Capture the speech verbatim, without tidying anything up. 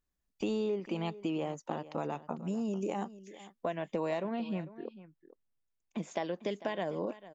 infantil, tiene actividades para toda la familia. Bueno, te voy a dar un ejemplo. Está el Hotel Parador,